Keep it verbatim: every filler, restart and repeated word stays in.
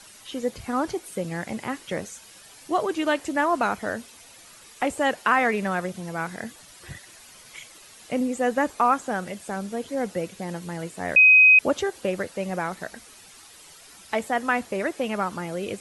She's a talented singer and actress. What would you like to know about her? I said, I already know everything about her. And he says, that's awesome. It sounds like you're a big fan of Miley Cyrus. What's your favorite thing about her? I said my favorite thing about Miley is